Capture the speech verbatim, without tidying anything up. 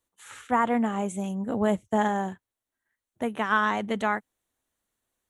fraternizing with the the guy, the dark